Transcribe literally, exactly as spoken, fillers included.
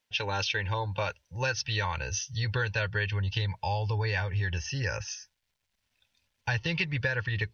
your last train home, but let's be honest, you burnt that bridge when you came all the way out here to see us. I think it'd be better for you to